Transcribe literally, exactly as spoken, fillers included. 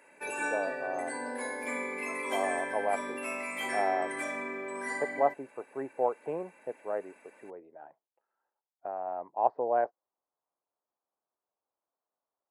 This is a, uh, uh, a lefty. Um, hits lefties for three fourteen, hits righties for two eighty-nine. Um, also last